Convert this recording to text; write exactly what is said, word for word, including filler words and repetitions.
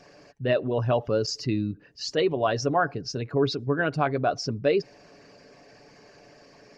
that will help us to stabilize the markets. And of course, we're going to talk about some basic